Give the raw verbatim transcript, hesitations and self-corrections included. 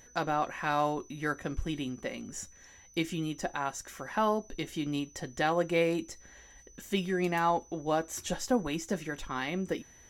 about how you're completing things. If you need to ask for help, if you need to delegate, figuring out what's just a waste of your time that